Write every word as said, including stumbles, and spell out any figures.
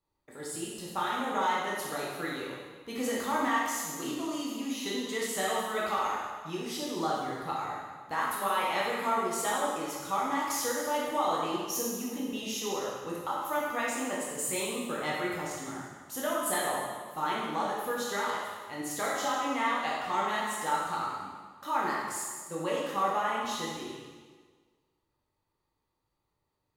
Seat to find the ride that's right for you. Because at CarMax, we believe you shouldn't just settle for a car. You should love your car. That's why every car we sell is CarMax certified quality, so you can be sure, with upfront pricing that's the same for every customer. So don't settle. Find love at first drive and start shopping now at CarMax dot com. CarMax, the way car buying should be.